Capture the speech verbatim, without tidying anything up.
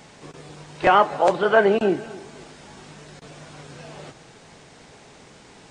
क्या आप खौफजदा नहीं?